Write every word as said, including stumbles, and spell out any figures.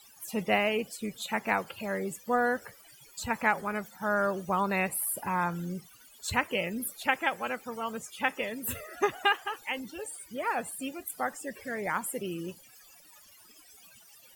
today to check out Carrie's work, check out one of her wellness um, check-ins, check out one of her wellness check-ins, and just, yeah, see what sparks your curiosity.